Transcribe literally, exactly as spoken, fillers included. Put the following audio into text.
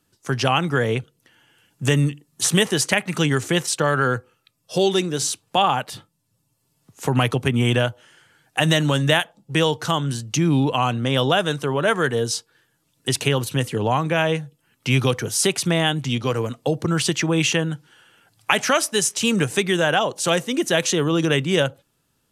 for Jon Gray, then Smith is technically your fifth starter holding the spot for Michael Pineda. And then when that bill comes due on May eleventh or whatever it is, is Caleb Smith your long guy? Do you go to a six-man? Do you go to an opener situation? I trust this team to figure that out. So I think it's actually a really good idea